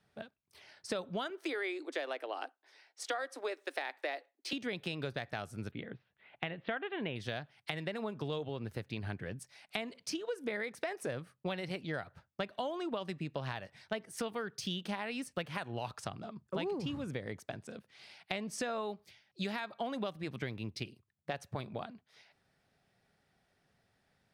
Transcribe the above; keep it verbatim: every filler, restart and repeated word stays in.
But, so one theory, which I like a lot, starts with the fact that tea drinking goes back thousands of years. And it started in Asia, and then it went global in the fifteen hundreds. And tea was very expensive when it hit Europe. Like, only wealthy people had it. Like, silver tea caddies, like, had locks on them. Like, Ooh. Tea was very expensive. And so you have only wealthy people drinking tea. That's point one.